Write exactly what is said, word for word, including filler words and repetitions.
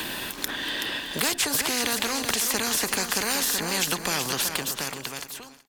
Гатчинский аэродром простирался как раз между Павловским старым дворцом